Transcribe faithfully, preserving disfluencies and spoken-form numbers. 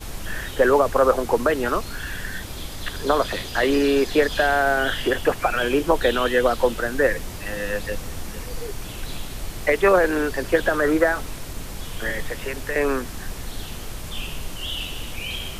que luego apruebes un convenio, ¿no? No lo sé, hay cierta, ciertos paralelismos que no llego a comprender. Eh, ellos en, en cierta medida eh, se sienten